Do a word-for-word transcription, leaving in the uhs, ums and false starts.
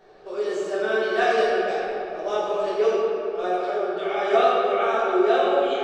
وإلى الزمان لا إلى المكان. أضافه إلى اليوم قال خير الدعاء يوم دعاء يوم